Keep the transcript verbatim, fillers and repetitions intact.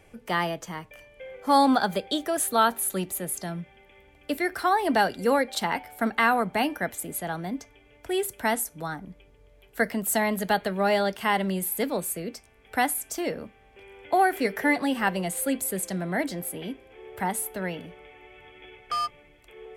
GaiaTech, home of the EcoSloth sleep system. If you're calling about your check from our bankruptcy settlement, please press one. For concerns about the Royal Academy's civil suit, press two. Or if you're currently having a sleep system emergency, press three.